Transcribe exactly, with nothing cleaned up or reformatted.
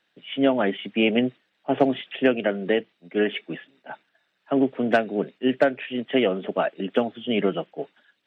신형 아이씨비엠인 화성 시출형이라는 데 무게를 싣고 있습니다. 한국 군 당국은 일 단 추진체 연소가 일정 수준 이루어졌고